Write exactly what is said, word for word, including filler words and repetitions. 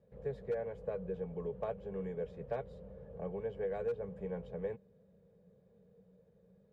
que han estat desenvolupats en universitats, algunes vegades amb finançament